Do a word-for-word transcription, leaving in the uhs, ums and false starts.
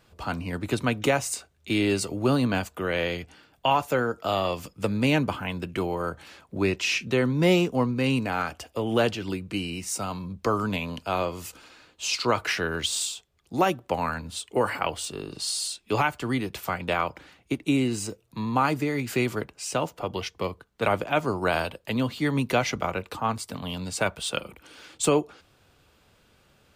pun here, because my guest is William F. Gray, author of The Man Behind the Door, which there may or may not allegedly be some burning of structures like barns or houses. You'll have to read it to find out. It is my very favorite self-published book that I've ever read, and you'll hear me gush about it constantly in this episode. So